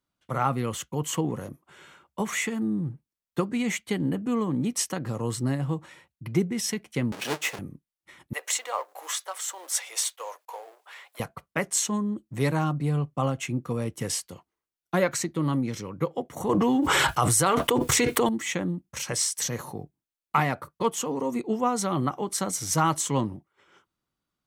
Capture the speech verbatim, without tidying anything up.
Právil s kocourem. Ovšem, to by ještě nebylo nic tak hrozného, kdyby se k těm řečem nepřidal Gustafsson s historkou, jak Petson vyráběl palačinkové těsto a jak si to namířil do obchodu a vzal to přitom všem přes střechu a jak kocourovi uvázal na ocas záclonu.